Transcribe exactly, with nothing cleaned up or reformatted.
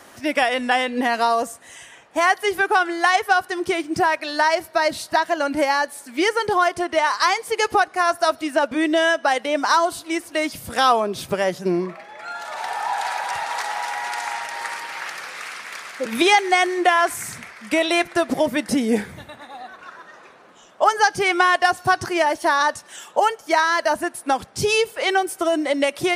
TechnikerInnen da hinten heraus. Herzlich willkommen live auf dem Kirchentag, live bei Stachel und Herz. Wir sind heute der einzige Podcast auf dieser Bühne, bei dem ausschließlich Frauen sprechen. Wir nennen das gelebte Prophetie. Unser Thema, das Patriarchat. Und ja, das sitzt noch tief in uns drin in der Kirche.